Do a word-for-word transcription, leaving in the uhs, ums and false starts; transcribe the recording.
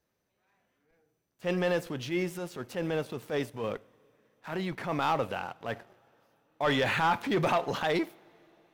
ten minutes with Jesus or ten minutes with Facebook? How do you come out of that? Like, are you happy about life?